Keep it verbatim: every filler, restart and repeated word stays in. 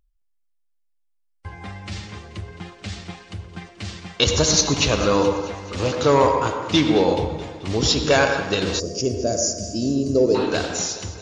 Estás escuchando Retroactivo, música de los ochentas y noventas.